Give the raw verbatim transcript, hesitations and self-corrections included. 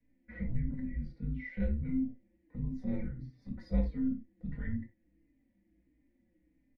Shelley released his Shed New for the Setter's successor, The Drink.